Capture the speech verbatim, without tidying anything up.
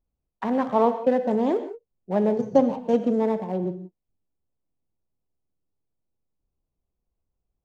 أنا خلاص كده تمام والّا لسه محتاج إن أنا أتعالج؟